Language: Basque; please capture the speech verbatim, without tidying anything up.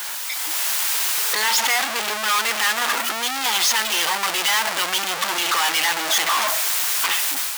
Laster bilduma honetan mina esaldi egongo dira domeinu publikoan erabiltzeko.